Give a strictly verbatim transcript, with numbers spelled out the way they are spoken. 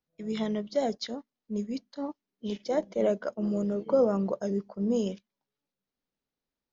ibihano byacyo ni bito ntibyateraga umuntu ubwoba ngo abikumire